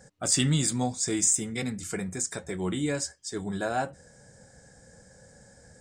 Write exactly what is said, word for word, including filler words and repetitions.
Asimismo, se distinguen en diferentes categorías según la edad.